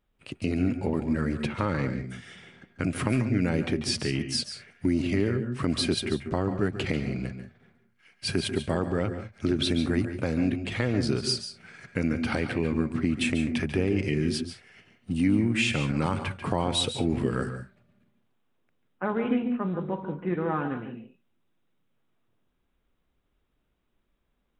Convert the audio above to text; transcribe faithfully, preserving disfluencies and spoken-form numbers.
in ordinary time. And from the United States, we hear from Sister Barbara Kane. Sister Barbara lives in Great Bend, Kansas, and the title of her preaching today is, You Shall Not Cross Over. A reading from the book of Deuteronomy.